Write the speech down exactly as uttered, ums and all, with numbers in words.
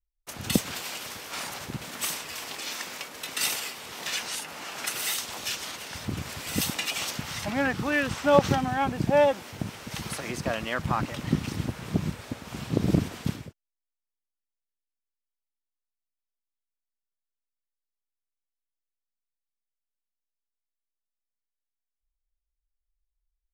I'm gonna clear the snow from around his head. Looks like he's got an air pocket.